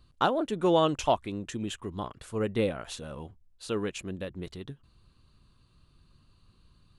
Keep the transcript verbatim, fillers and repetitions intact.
"I want to go on talking to Miss Grammont for a day or so," Sir Richmond admitted.